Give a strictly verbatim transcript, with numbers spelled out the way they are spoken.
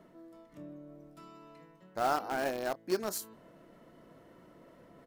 Tá? É apenas